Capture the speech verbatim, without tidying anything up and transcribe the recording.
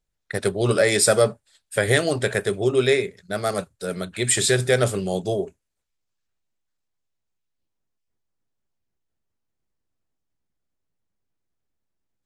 كاتبه له لاي سبب، فهمه انت كاتبه له ليه، انما ما ت- ما تجيبش سيرتي انا في الموضوع.